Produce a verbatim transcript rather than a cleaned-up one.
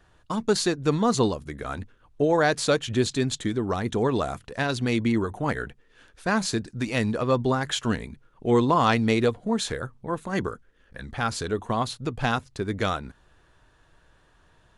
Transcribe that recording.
opposite the muzzle of the gun, or at such distance to the right or left as may be required. Fasten the end of a black string or line made of horsehair or fiber, and pass it across the path to the gun.